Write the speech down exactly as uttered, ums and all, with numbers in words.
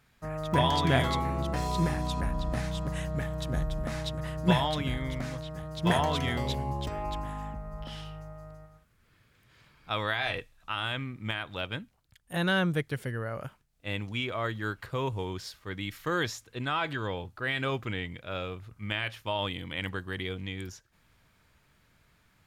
Match, match, match, match, match, match, match, match, match, match, match, volume, volume. All right, I'm Matt Levin. And I'm Victor Figueroa. And we are your co-hosts for the first inaugural grand opening of Match Volume, Annenberg Radio News.